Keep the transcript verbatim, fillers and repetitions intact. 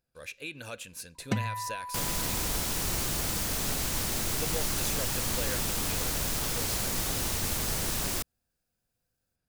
rush. Aiden Hutchinson, two and a half sacks. The most disruptive player in the field.